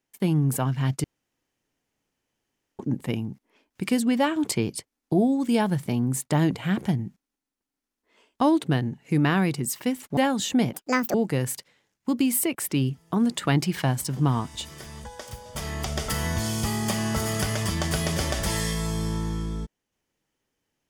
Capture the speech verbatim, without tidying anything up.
things I've had to do. Important thing, because without it, all the other things don't happen. Oldman, who married his fifth wife, Del Schmidt, last August, will be sixty on the twenty-first of March.